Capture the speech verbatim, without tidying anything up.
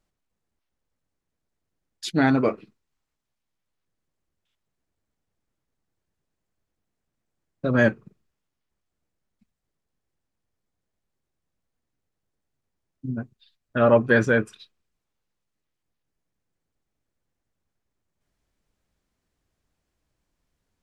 اشمعنى بقى؟ تمام. يا رب يا ساتر.